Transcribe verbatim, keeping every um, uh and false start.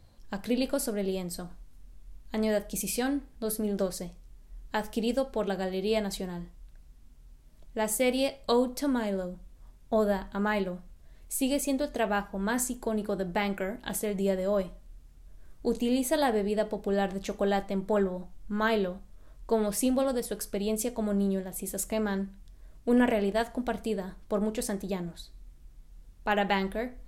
Acrílico sobre lienzo. Año de adquisición dos mil doce. Adquirido por la Galería Nacional. La serie Ode to Milo, Oda a Milo, sigue siendo el trabajo más icónico de Banker hasta el día de hoy. Utiliza la bebida popular de chocolate en polvo, Milo, como símbolo de su experiencia como niño en las Islas Caimán, una realidad compartida por muchos antillanos. Para Banker,